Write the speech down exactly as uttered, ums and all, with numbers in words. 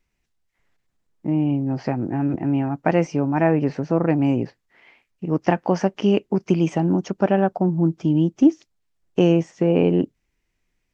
Eh, no sé, a, a- a mí me pareció maravilloso esos remedios. Y otra cosa que utilizan mucho para la conjuntivitis es el